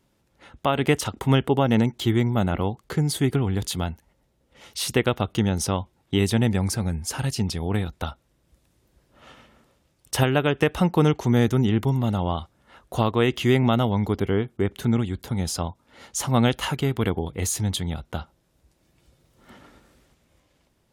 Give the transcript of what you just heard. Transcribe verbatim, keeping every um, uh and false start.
빠르게 작품을 뽑아내는 기획만화로 큰 수익을 올렸지만 시대가 바뀌면서 예전의 명성은 사라진 지 오래였다. 잘 나갈 때 판권을 구매해둔 일본 만화와 과거의 기획만화 원고들을 웹툰으로 유통해서 상황을 타개해보려고 애쓰는 중이었다.